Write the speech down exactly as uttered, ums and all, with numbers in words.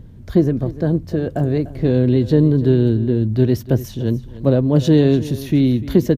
très importante avec les jeunes de, de, de l'espace jeune. Voilà, moi je, je suis très satisfaite